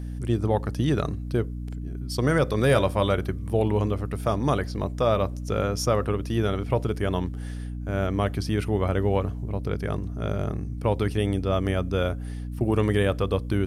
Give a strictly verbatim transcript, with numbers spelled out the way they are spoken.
vrida tillbaka tiden. Typ, som jag vet om det i alla fall är det typ Volvo hundrafyrtiofem liksom, att det är att eh, servitör över tiden. Vi pratade lite grann om eh, Marcus Iverskog här igår och pratade lite grann. Eh, pratade vi kring det där med eh, forum och grejer att det har dött ut